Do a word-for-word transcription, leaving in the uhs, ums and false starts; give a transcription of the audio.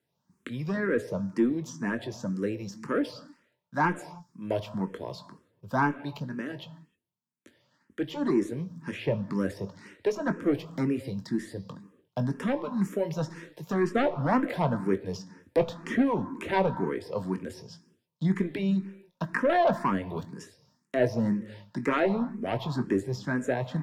be there as some dude snatches some lady's purse, that's much more plausible. That we can imagine. But Judaism, Hashem bless it, doesn't approach anything too simply. And the Talmud informs us that there is not one kind of witness, but two categories of witnesses. You can be a clarifying witness, as in the guy who watches a business transaction